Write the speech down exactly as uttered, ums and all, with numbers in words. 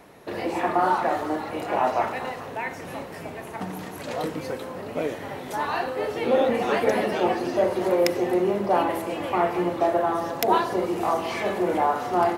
Hamas government in Gaza. Ukrainian sources said today a civilian died in fighting in Lebanon's port city of Shibli last night.